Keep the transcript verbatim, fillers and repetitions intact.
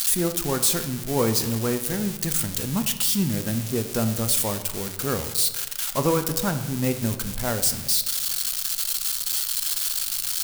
feel toward certain boys in a way very different and much keener than he had done thus far toward girls, although at the time he made no comparisons.